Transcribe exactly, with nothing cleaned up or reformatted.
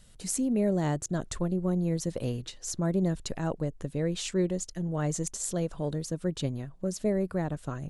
You see mere lads not twenty-one years of age, smart enough to outwit the very shrewdest and wisest slaveholders of Virginia, was very gratifying.